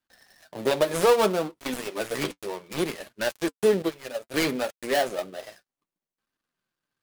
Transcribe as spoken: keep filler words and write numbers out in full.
В глобализованном и взаимозависимом мире наши судьбы неразрывно связаны.